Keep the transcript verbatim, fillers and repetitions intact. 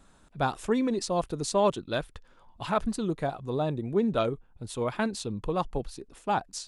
About three minutes after the sergeant left, I happened to look out of the landing window and saw a hansom pull up opposite the flats.